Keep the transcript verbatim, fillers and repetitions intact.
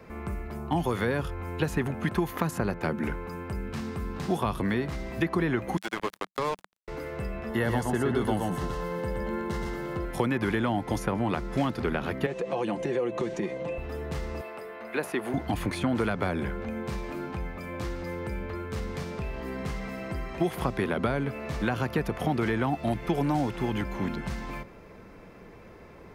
En revers, placez-vous plutôt face à la table. Pour armer, décollez le coude de votre corps et avancez-le devant vous. Prenez de l'élan en conservant la pointe de la raquette orientée vers le côté. Placez-vous en fonction de la balle. Pour frapper la balle, la raquette prend de l'élan en tournant autour du coude.